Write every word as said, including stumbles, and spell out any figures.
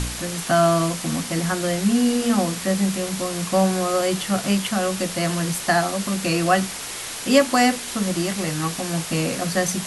¿Te has estado como que alejando de mí o te has sentido un poco incómodo? ¿He hecho, he hecho algo que te haya molestado? Porque igual ella puede sugerirle, ¿no? Como que, o sea, si